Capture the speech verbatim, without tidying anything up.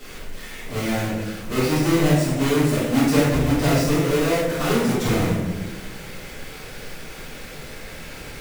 And Rosie State had some games like U T E P and Utah State, they had all kinds of trouble.